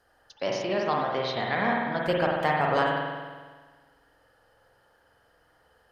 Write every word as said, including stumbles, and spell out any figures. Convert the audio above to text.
Espècies del mateix gènere no té cap taca blanca.